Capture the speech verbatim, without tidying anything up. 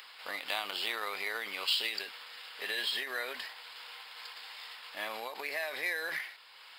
bring it down to zero here, and you'll see that it is zeroed. And what we have here